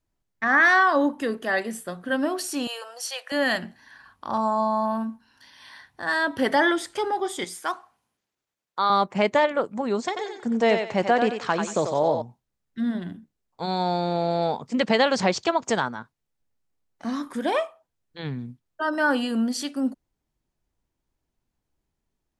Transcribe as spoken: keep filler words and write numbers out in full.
아, 오케이, 오케이, 알겠어. 그러면 혹시 이 음식은, 어, 아, 배달로 시켜 먹을 수 있어? 아, 배달로, 뭐 요새는 근데 배달이 다 있어서, 응. 어, 근데 배달로 잘 시켜 먹진 않아. 아, 그래? 음. 그러면 이 음식은